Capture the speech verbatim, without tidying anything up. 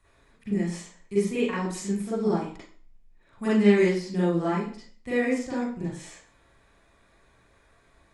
Darkness is the absence of light. When there is no light, there is darkness.